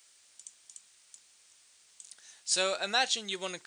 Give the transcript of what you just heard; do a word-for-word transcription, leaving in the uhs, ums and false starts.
So imagine you want to